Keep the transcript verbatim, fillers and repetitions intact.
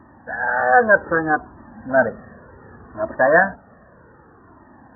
Sangat-sangat menarik. Nggak percaya?